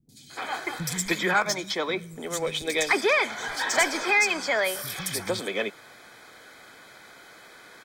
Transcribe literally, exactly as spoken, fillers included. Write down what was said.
Did you have any chili when you were watching the game? I did. Vegetarian chili. It doesn't make any...